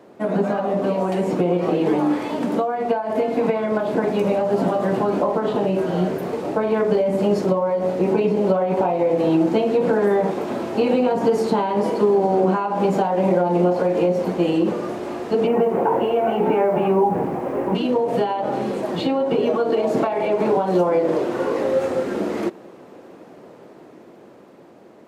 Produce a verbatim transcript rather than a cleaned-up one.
Of the Son and the Holy Spirit, amen. Lord God, thank you very much for giving us this wonderful opportunity, for your blessings, Lord. We praise and glorify your name. Thank you for giving us this chance to have Miz Sara Hieronymus, our guest today, to be with A M A Fairview. We hope that she would be able to inspire everyone, Lord.